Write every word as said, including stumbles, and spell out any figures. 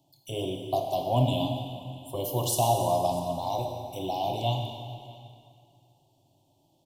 el Patagonia fue forzado a abandonar el área